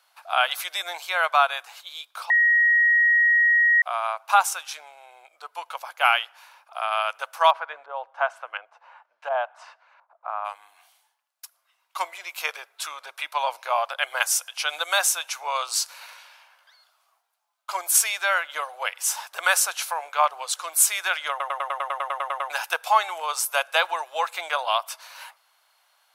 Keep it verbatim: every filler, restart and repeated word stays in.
Uh, if you didn't hear about it, he called a passage in the book of Haggai, uh, the prophet in the Old Testament, that um, communicated to the people of God a message. And the message was, consider your ways. The message from God was, consider your ways. The point was that they were working a lot,